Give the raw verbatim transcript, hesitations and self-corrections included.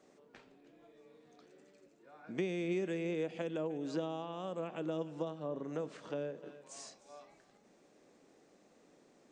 بريح الأوزار على الظهر نفخت